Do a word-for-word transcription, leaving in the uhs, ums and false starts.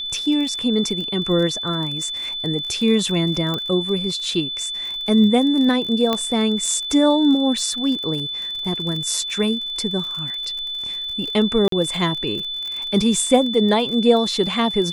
tears came into the emperor's eyes, and the tears ran down over his cheeks. And then the nightingale sang still more sweetly, that went straight to the heart. The emperor was happy, and he said the nightingale should have his